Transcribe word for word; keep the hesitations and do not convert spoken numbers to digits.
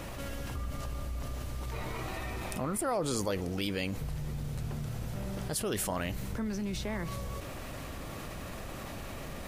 I wonder if they're all just, like, leaving. That's really funny. Prim is a new sheriff.